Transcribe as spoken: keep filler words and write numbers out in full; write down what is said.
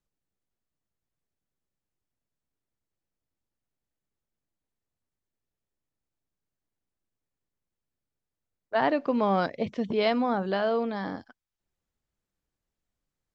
Claro, como estos días hemos hablado una,